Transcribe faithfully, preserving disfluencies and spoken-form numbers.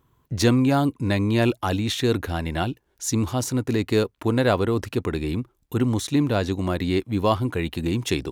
ജംയാങ് നംഗ്യാൽ അലി ഷേർ ഖാനിനാൽ സിംഹാസനത്തിലേക്ക് പുനരവരോധിക്കപ്പെടുകയും ഒരു മുസ്ലീം രാജകുമാരിയെ വിവാഹം കഴിക്കുകയും ചെയ്തു.